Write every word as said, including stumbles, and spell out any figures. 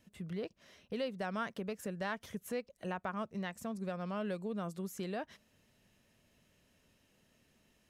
public. Et là, évidemment, Québec solidaire critique l'apparente inaction du gouvernement Legault dans ce dossier-là.